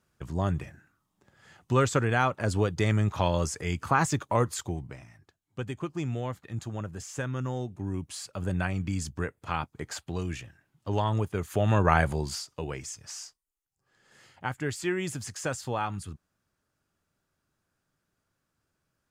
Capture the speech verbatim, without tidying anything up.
of London. Blur started out as what Damon calls a classic art school band, but they quickly morphed into one of the seminal groups of the nineties Britpop explosion, along with their former rivals, Oasis. After a series of successful albums with